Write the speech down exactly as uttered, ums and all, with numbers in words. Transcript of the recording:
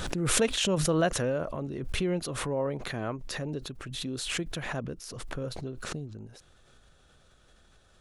The reflection of the latter on the appearance of Roaring Camp tended to produce stricter habits of personal cleanliness.